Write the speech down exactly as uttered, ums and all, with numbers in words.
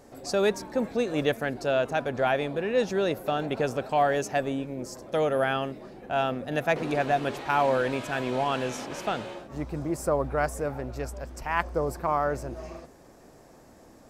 So it's completely different uh, type of driving, but it is really fun because the car is heavy. You can throw it around, um, and the fact that you have that much power anytime you want is, is fun. You can be so aggressive and just attack those cars, and